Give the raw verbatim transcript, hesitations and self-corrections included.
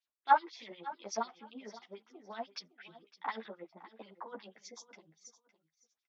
Functioning is often used with white tree algorithm encoding systems.